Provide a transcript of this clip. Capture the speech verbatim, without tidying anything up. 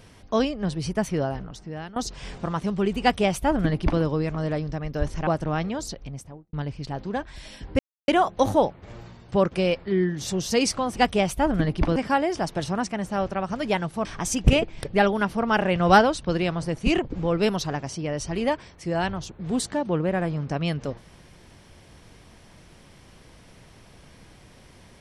Hoy nos visita Ciudadanos. Ciudadanos, formación política que ha estado en el equipo de gobierno del Ayuntamiento de Zaragoza cuatro años en esta última legislatura. Pero, ojo, porque sus seis concejales que ha estado en el equipo de concejales, las personas que han estado trabajando ya no forman. Así que, de alguna forma, renovados, podríamos decir, volvemos a la casilla de salida. Ciudadanos busca volver al Ayuntamiento.